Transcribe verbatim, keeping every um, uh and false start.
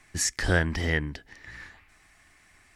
content